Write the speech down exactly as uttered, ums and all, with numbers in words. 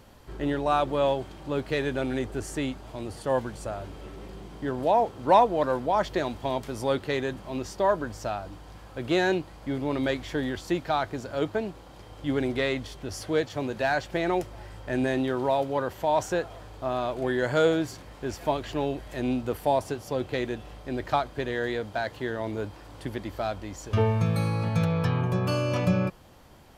and your live well located underneath the seat on the starboard side. Your raw water washdown pump is located on the starboard side. Again, you would want to make sure your seacock is open. You would engage the switch on the dash panel, and then your raw water faucet uh, or your hose is functional, and the faucet's located in the cockpit area back here on the two fifty-five D C.